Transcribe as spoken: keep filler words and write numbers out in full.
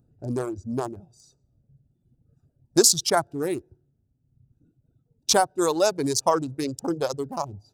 and there is none else. This is chapter eight. Chapter eleven, his heart is being turned to other gods.